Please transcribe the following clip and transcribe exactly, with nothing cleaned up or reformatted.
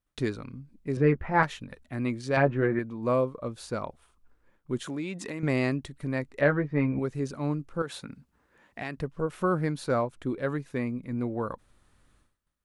Egotism is a passionate and exaggerated love of self, which leads a man to connect everything with his own person and to prefer himself to everything in the world.